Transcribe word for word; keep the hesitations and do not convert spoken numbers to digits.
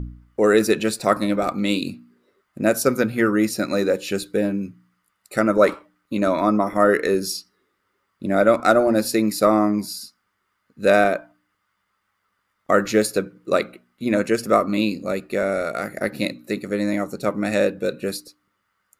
Or is it just talking about me? And that's something here recently that's just been kind of like, you know, on my heart is, you know, I don't, I don't want to sing songs that are just a, like, you know, just about me. Like, uh, I, I can't think of anything off the top of my head, but just,